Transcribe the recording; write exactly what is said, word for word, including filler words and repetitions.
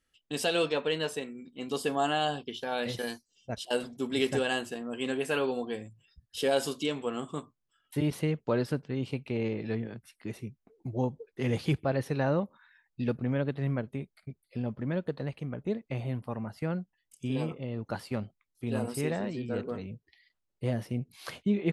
No es algo que aprendas en, en dos semanas que ya, ya, ya Exacto, dupliques tu exacto. ganancia. Me imagino que es algo como que lleva su tiempo, ¿no? Sí, sí, por eso te dije que, lo- que si vos elegís para ese lado, lo primero que tenés que invertir, lo primero que tenés que invertir es en formación y Claro, eh, educación claro, sí, sí, financiera sí, y de tal cual. trading. Es así. Y,